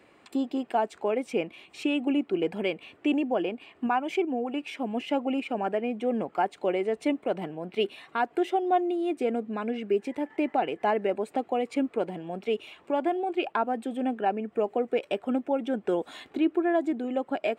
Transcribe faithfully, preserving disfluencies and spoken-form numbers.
কী কী কাজ করেছেন সেইগুলি তুলে ধরেন। তিনি বলেন, মানুষের মৌলিক সমস্যাগুলি সমাধানের জন্য কাজ করে যাচ্ছেন প্রধানমন্ত্রী। আত্মসম্মান নিয়ে যেন মানুষ বেঁচে থাকতে পারে তার ব্যবস্থা করেছেন প্রধানমন্ত্রী। প্রধানমন্ত্রী আবাস যোজনা গ্রামীণ প্রকল্পে এখনও পর্যন্ত ত্রিপুরা রাজ্যে দুই লক্ষ এক